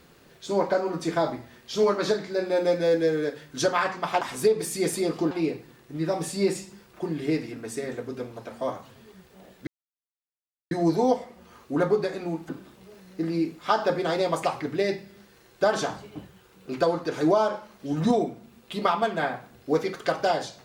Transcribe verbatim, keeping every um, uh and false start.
شنو هو القانون الانتخابي؟ شنو هو المجال الجماعات المحلية، الأحزاب السياسية الكلية، النظام السياسي، كل هذه المسائل لابد من نطرحوها بوضوح، ولابد انه اللي حتى بين عيني مصلحة البلاد ترجع لدولة الحوار. واليوم كيما عملنا وثيقة قرطاج